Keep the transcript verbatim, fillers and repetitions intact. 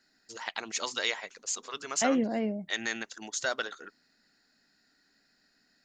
انا مش قصدي اي حاجه، بس افرضي مثلا ايوه ايوه. ان ان في المستقبل